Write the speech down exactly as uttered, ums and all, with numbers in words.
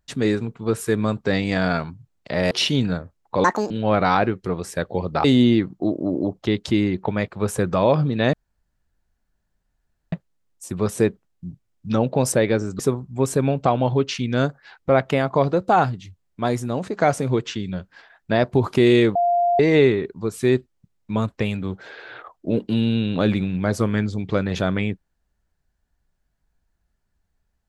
mesmo que você mantenha é, rotina, coloca um horário para você acordar e o, o, o que que, como é que você dorme, né? Se você não consegue, às vezes, você montar uma rotina para quem acorda tarde, mas não ficar sem rotina, né? Porque você, você mantendo um, um, ali um, mais ou menos um planejamento